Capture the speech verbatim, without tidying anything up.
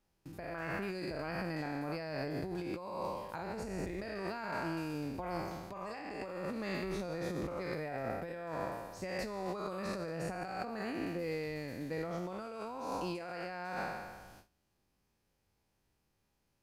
permanecido y permanecen en la memoria del público, a veces en primer lugar y por, por delante, por encima incluso de su propio creador. Pero se ha hecho un hueco en esto del stand-up comedy, de, de los monólogos, y ahora ya